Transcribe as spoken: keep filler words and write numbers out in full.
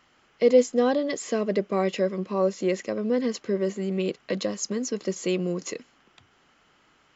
It is not in itself a departure from policy as government has previously made adjustments with the same motive